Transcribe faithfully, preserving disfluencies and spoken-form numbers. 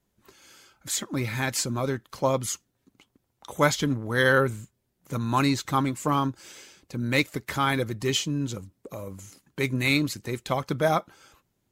I've certainly had some other clubs question where the money's coming from to make the kind of additions of, of big names that they've talked about.